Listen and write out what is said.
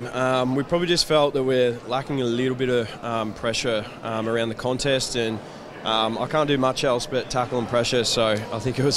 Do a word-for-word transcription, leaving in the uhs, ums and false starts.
Um, we probably just felt that we're lacking a little bit of um, pressure um, around the contest, and um, I can't do much else but tackle and pressure, so I think it was